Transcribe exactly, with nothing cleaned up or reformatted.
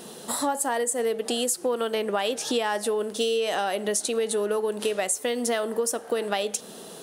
बहुत सारे सेलिब्रिटीज़ को उन्होंने इनवाइट किया, जो उनके इंडस्ट्री में जो लोग उनके बेस्ट फ्रेंड्स हैं उनको सबको इनवाइट